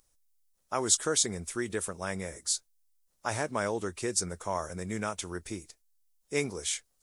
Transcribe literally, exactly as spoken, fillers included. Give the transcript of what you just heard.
I was cursing in three different lang eggs. I had my older kids in the car and they knew not to repeat English,